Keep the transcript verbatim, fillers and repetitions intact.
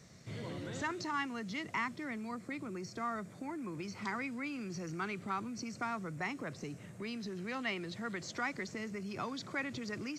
Sometime legit actor and more frequently star of porn movies, Harry Reams has money problems. He's filed for bankruptcy. Reams, whose real name is Herbert Stryker, says that he owes creditors at least